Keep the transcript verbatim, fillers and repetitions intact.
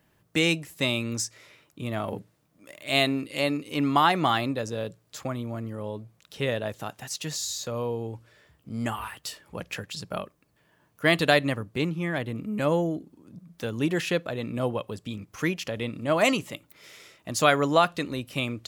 big things, you know, and and in my mind as a twenty-one-year-old kid, I thought that's just so not what church is about. Granted, I'd never been here. I didn't know the leadership. I didn't know what was being preached. I didn't know anything. And so I reluctantly came